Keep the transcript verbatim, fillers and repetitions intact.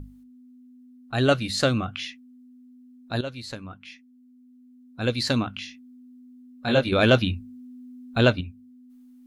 I love you so much. I love you so much. I love you so much. I love you, I love you. I love you.